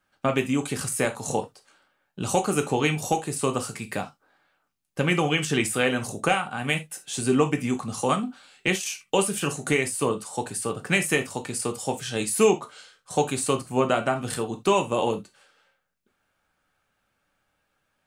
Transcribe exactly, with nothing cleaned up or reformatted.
מה בדיוק יחסי הכוחות. לחוק הזה קוראים חוק יסוד החקיקה. תמיד אומרים שלישראל אין חוקה, האמת שזה לא בדיוק נכון. יש אוסף של חוקי יסוד, חוק יסוד הכנסת, חוק יסוד חופש העיסוק, חוק יסוד כבוד האדם וחירותו ועוד.